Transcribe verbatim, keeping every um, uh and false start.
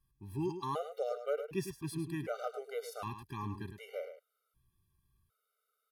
وہ عام طور پر کس قسم کے گراہکوں کے ساتھ کام کرتی ہے؟